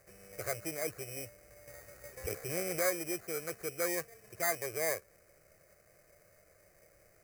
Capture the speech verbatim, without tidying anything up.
بخمسين ألف جنيه. السنوني ده اللي بيكسر المكسب دوت بتاع البازار.